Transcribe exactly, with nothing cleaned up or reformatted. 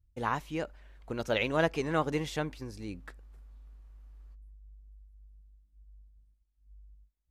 العافيه كنا طالعين ولا كاننا واخدين الشامبيونز ليج.